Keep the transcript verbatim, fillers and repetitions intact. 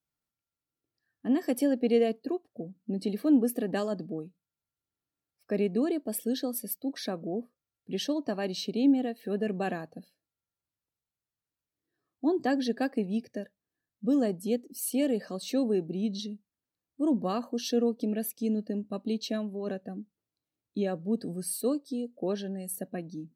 Она хотела передать трубку, но телефон быстро дал отбой. В коридоре послышался стук шагов, пришел товарищ Ремера Федор Баратов. Он так же, как и Виктор, был одет в серые холщовые бриджи, в рубаху с широким раскинутым по плечам воротом и обут в высокие кожаные сапоги.